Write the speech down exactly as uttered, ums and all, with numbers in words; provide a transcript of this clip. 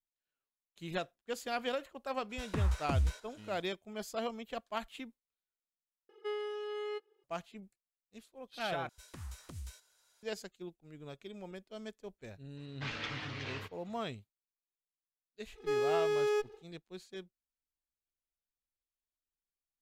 Que já, porque assim, a verdade é que eu tava bem adiantado. Então, Sim. cara, ia começar realmente a parte... A parte... Ele falou, cara... Se fizesse aquilo comigo naquele momento, eu ia meter o pé. Hum. Ele falou, mãe, deixa ele lá mais um pouquinho, depois você...